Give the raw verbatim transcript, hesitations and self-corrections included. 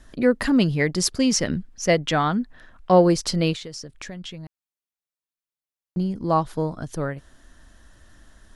"Your coming here displease him," said John, always tenacious of trenching any lawful authority.